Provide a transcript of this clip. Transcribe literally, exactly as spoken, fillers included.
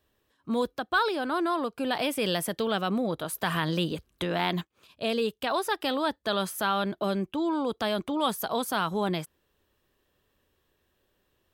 Mutta paljon on ollut kyllä esillä se tuleva muutos tähän liittyen. Eli osakeluettelossa on, on tullut tai on tulossa osa huoneista